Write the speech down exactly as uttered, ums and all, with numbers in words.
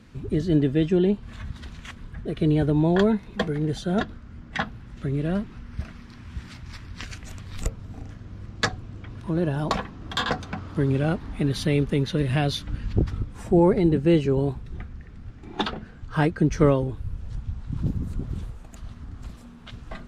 is individually, like any other mower. You bring this up, bring it up, pull it out, bring it up, and the same thing. So it has four individual height control.